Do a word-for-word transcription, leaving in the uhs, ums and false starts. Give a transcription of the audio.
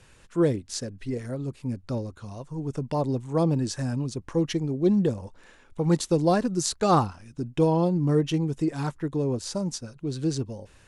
"Great," said Pierre, looking at Dólokhov, who with a bottle of rum in his hand was approaching the window, from which the light of the sky, the dawn merging with the afterglow of sunset, was visible.